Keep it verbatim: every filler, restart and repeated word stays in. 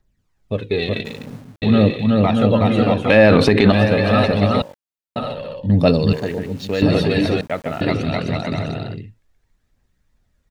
Porque uno, uno, uno conoce con Fer, sé que no hace nada, nunca lo dejaría con un sueldo.